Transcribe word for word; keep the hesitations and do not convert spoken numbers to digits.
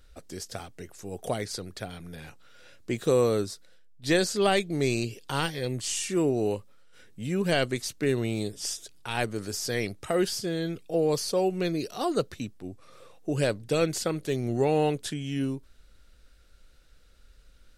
about this topic for quite some time now, because just like me, I am sure you have experienced either the same person or so many other people who have done something wrong to you.